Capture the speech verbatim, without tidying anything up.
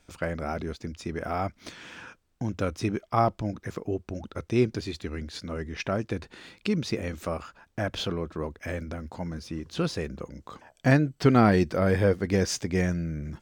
Freien Radios, dem C B A, unter c b a punkt f a o punkt a t. Das ist übrigens neu gestaltet. Geben Sie einfach Absolute Rock ein, dann kommen Sie zur Sendung. And tonight I have a guest again.